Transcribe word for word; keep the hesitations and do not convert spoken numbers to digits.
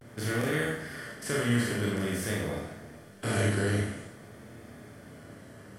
earlier, seven years could have been really single. I agree.